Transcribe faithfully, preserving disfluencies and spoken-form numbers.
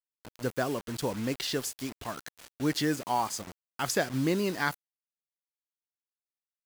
develop into a makeshift skate park, which is awesome. I've sat many an after